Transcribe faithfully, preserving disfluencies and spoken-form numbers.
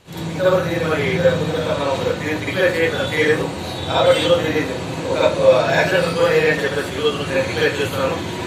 ఇంతవరకు మరి మనం డిక్లేర్ చేయలేదు కాబట్టి ఈరోజు ఒక యాక్సిడెంట్ ఏరియా అని చెప్పేసి ఈరోజు నేను డిక్లేర్ చేస్తున్నాను.